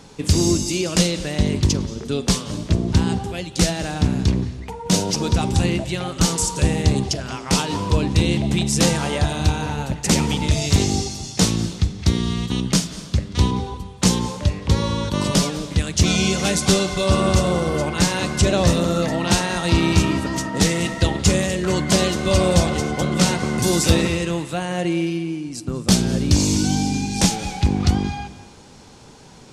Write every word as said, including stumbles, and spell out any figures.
Il faut dire les mecs demain après le gala. Je me taperai bien un steak, un ras-le-bol des pizzerias. Terminé. Combien qui reste au bord? À quelle heure on arrive? Et dans quel hôtel borgne on va poser nos valises, nos valises?